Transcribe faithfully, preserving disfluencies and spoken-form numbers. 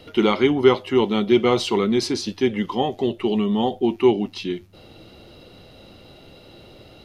La réouverture d'un débat sur la nécessité du grand contournement autoroutier.